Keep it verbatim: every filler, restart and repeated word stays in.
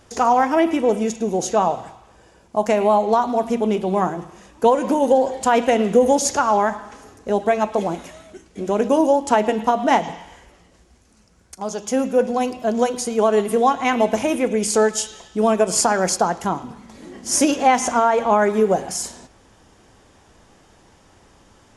Scholar, how many people have used Google Scholar? Okay, well, a lot more people need to learn. Go to Google, type in Google Scholar, it'll bring up the link. You can go to Google, type in PubMed. Those are two good link, uh, links that you ought to, if you want animal behavior research, you want to go to Cyrus dot com. C S I R U S.